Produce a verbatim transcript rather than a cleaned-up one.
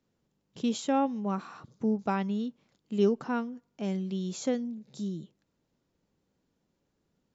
Kishore Mahbubani Liu Kang and Lee Seng Gee